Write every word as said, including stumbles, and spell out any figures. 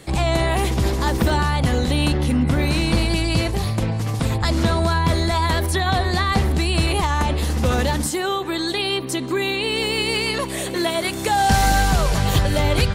Air, I finally can breathe. I know I left a life behind, but I'm too relieved to grieve. Let it go, let it